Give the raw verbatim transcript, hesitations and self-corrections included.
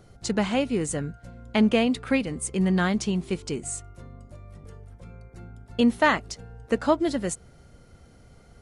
to behaviorism and gained credence in the nineteen fifties. In fact, the cognitivist